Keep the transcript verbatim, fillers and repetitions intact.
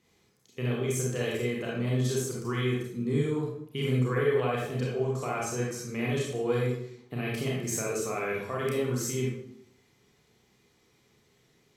in at least a decade that manages to breathe new, even greater life into old classics, Managed Boy, and I Can't Be Satisfied. Hard Again received